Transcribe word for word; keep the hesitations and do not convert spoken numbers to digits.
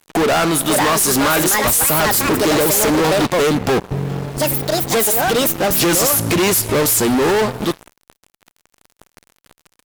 curar-nos dos nossos males passados, porque Ele é o Senhor do tempo. Jesus Cristo é o Senhor do